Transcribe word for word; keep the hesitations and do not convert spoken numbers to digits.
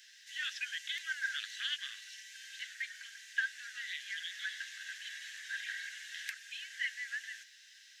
Ya se le queman las habas. Estoy contando los días que faltan para mi boda. Por fin se me va a